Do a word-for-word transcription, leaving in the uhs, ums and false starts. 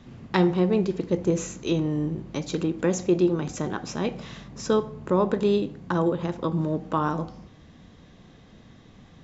I'm having difficulties in actually breastfeeding my son outside, so probably I would have a mobile